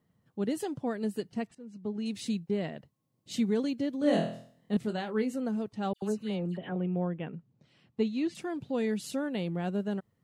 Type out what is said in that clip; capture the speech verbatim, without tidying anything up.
What is important is that Texans believe she did. She really did live, and for that reason, the hotel was named Ellie Morgan. They used her employer's surname rather than her